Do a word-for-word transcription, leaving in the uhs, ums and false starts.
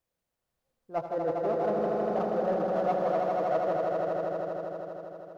La selección argentina fue realizada por la Federación.